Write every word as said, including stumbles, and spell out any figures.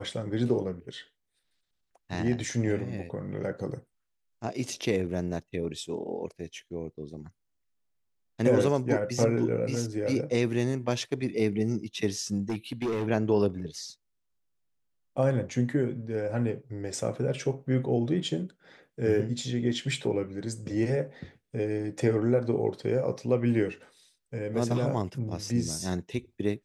başlangıcı da olabilir diye He, düşünüyorum bu evet. konuyla alakalı. Ha, iç içe evrenler teorisi o- ortaya çıkıyor orada o zaman. Hani o Evet, zaman bu yani bizim paralel bu evrenden biz bir ziyade. evrenin başka bir evrenin içerisindeki bir evrende olabiliriz. Aynen, çünkü de, hani mesafeler çok büyük olduğu için Hı e, hı. iç içe geçmiş de olabiliriz diye e, teoriler de ortaya atılabiliyor. E, Bana daha Mesela mantıklı aslında. biz Yani tek bir ev-